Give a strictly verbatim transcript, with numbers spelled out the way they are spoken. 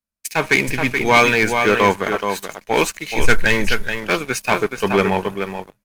Wystawy indywidualne i zbiorowe, polskich i zagranicznych oraz wystawy problemowe.